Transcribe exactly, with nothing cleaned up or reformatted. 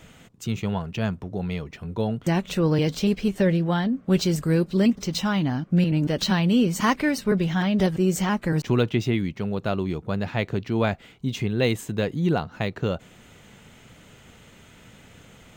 竞选网站不过没有成功。Actually, a G P thirty-one, which is group linked to China, meaning that Chinese hackers were behind of these hackers. 除了这些与中国大陆有关的骇客之外，一群类似的伊朗骇客